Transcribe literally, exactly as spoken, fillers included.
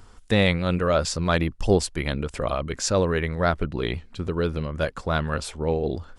thing under us, a mighty pulse began to throb, accelerating rapidly to the rhythm of that clamorous roll.